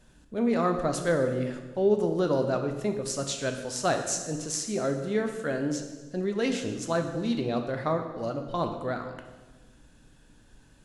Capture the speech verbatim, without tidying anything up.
When we are in prosperity, oh the little that we think of such dreadful sights, and to see our dear friends and relations lie bleeding out their heart blood upon the ground.